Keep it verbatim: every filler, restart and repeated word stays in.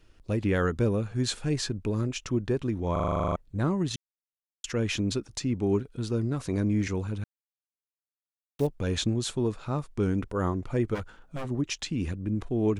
Lady Arabella, whose face had blanched to a deadly white, now resumed demonstrations at the tea-board as though nothing unusual had happened. The slop basin was full of half-burned brown paper, over which tea had been poured.